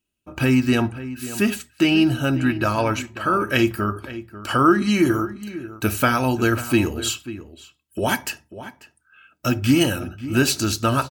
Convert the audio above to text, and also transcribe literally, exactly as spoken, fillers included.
pay them fifteen hundred dollars per acre per year to fallow their fields. What? What? Again, this does not